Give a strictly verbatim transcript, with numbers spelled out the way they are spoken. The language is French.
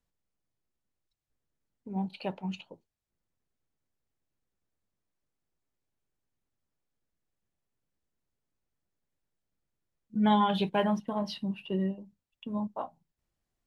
C'est handicapant, je trouve. Non, j'ai pas d'inspiration, je te, je te mens pas.